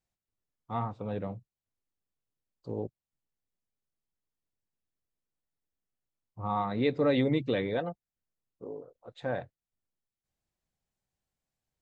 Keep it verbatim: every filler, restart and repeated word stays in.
हाँ हाँ, समझ रहा हूँ। तो हाँ, ये थोड़ा यूनिक लगेगा ना, तो अच्छा है।